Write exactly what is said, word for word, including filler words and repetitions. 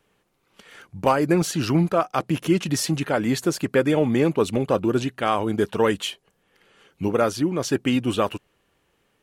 Biden se junta a piquete de sindicalistas que pedem aumento às montadoras de carro em Detroit. No Brasil, na C P I dos atos